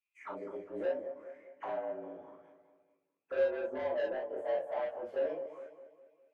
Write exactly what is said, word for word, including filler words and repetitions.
Je suis beaucoup plus jeune. Euh, heureusement, maintenant que ça, ça a fonctionné.